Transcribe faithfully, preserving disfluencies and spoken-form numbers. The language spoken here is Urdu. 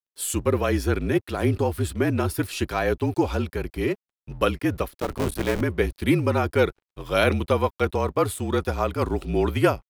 سپروائزر نے کلائنٹ آفس میں نہ صرف شکایتوں کو حل کر کے بلکہ دفتر کو ضلع میں بہترین بنا کر غیر متوقع طور پر صورت حال کا رخ موڑ دیا۔